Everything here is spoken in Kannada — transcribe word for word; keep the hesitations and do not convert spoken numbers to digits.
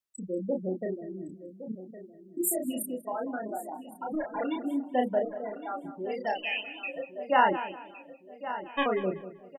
ದೊಡ್ಡ ಹೋಟೆಲ್ ಈ ಸರ್ವಿಸ್ಗೆ ಕಾಲ್ ಮಾಡುವಾಗ ಅದು ಐದು ನಿಮಿಷದಲ್ಲಿ ಬರುತ್ತೆ ಅಂತ ಹೇಳಿದಾಗ